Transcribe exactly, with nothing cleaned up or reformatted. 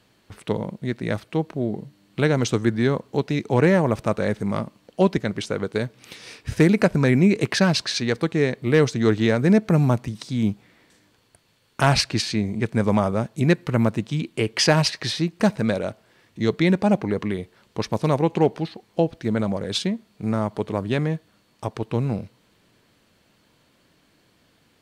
αυτό, γιατί αυτό που λέγαμε στο βίντεο, ότι ωραία όλα αυτά τα έθιμα, ό,τι και αν πιστεύετε, θέλει καθημερινή εξάσκηση. Γι' αυτό και λέω στη Γεωργία, δεν είναι πραγματική άσκηση για την εβδομάδα, είναι πραγματική εξάσκηση κάθε μέρα, η οποία είναι πάρα πολύ απλή. Προσπαθώ να βρω τρόπους, ό,τι εμένα μου αρέσει, να αποτραβιέμαι από το νου.